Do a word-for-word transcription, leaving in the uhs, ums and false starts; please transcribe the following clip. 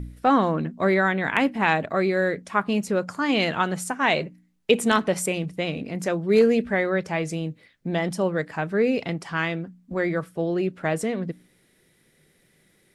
phone or you're on your iPad or you're talking to a client on the side, it's not the same thing. And so really prioritizing mental recovery and time where you're fully present with